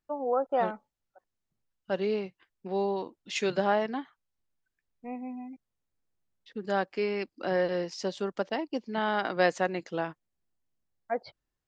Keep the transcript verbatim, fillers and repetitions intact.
तो हुआ क्या? अ- अरे, वो शुदा है ना। हम्म हम्म हम्म। शुदा के अ, ससुर पता है कितना वैसा निकला। अच्छा।